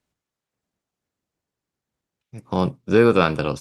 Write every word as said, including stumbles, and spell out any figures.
え、こう、どういうことなんだろう。